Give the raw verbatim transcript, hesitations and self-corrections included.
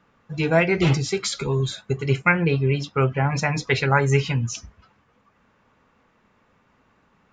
Divided into six schools with different degrees programs and specializations.